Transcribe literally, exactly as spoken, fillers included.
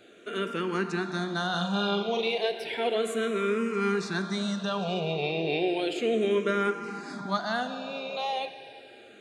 فوجدناها ملئت حرسا شديدا وشهبا وأن